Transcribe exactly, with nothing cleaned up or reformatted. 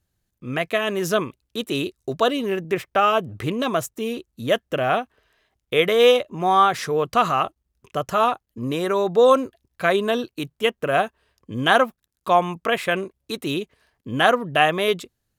मेक्यानिज़म् इति उपरिनिर्दिष्टात् भिन्नमस्ति यत्र एडेमाशोथः तथा नेरोबोन् कैनल् इत्यत्र नर्व् कोम्प्रेशन् इति नर्व् डैमेज्